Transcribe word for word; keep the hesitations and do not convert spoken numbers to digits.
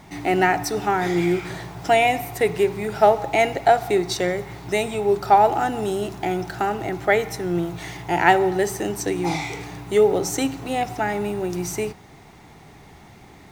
and not to harm you, plans to give you hope and a future. Then you will call on me and come and pray to me, and I will listen to you. You will seek me and find me when you seek